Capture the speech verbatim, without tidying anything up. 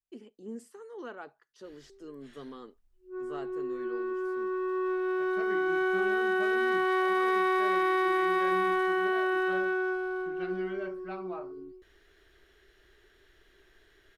İh insan olarak çalıştığın zaman zaten öyle olursun. E, tabii insanlığın tanımı işte ama işte bu engelli insanlara özel düzenlemeler falan vardı.